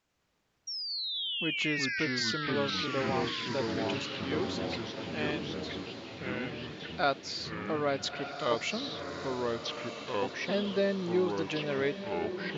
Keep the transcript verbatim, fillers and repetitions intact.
which is pretty similar to the one that we just used, and add a write script option, and then use the generate